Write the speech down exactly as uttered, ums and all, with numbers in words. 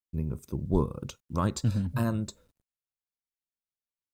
of the word, right? Mm-hmm. And